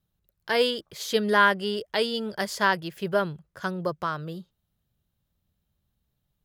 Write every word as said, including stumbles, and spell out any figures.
ꯑꯩ ꯁꯤꯝꯂꯥꯒꯤ ꯑꯏꯪ ꯑꯁꯥꯒꯤ ꯐꯤꯚꯝ ꯈꯪꯕ ꯄꯥꯝꯃꯤ꯫